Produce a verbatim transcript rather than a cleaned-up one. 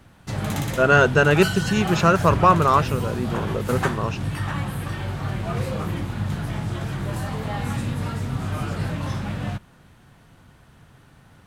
ده انا ده انا جبت فيه مش عارف أربعة من عشرة تقريبا ولا تلاتة من عشرة.